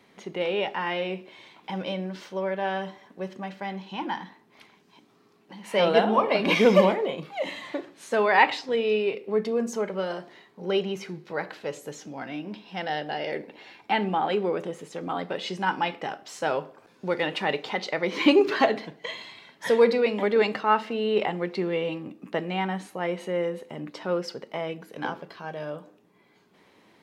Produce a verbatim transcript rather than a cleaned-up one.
Today I am in Florida with my friend Hannah. Say Hello. Good morning. Good morning. So we're actually, we're doing sort of a ladies who breakfast this morning. Hannah and I are, and Molly, we're with her sister Molly, but she's not mic'd up. So we're going to try to catch everything. But so we're doing, we're doing coffee and we're doing banana slices and toast with eggs and avocado.